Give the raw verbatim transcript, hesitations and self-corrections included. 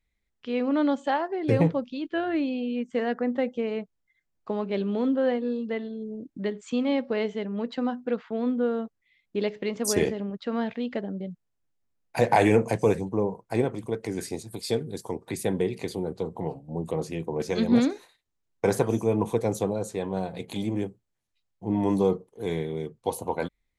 que uno no sabe, lee un poquito y se da cuenta que como que el mundo del, del, del cine puede ser mucho más profundo y la experiencia puede Sí. ser mucho más rica también. Hay, hay, un- hay, por ejemplo, hay una película que es de ciencia ficción, es con Christian Bale, que es un actor como muy conocido y comercial y demás, Ujú. pero esta película no fue tan sonada, se llama Equilibrio, un mundo eh, post-apocalíptico.